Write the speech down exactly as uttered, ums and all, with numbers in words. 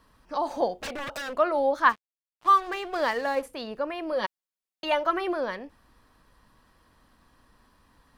โอ้โหไปดูเองก็รู้ค่ะห้องไม่เหมือนเลยสีก็ไม่เหมือนเตียงก็ไม่เหมือน